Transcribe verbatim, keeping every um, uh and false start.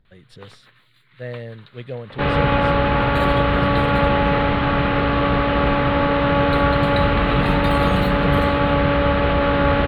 leads us. Then we go into a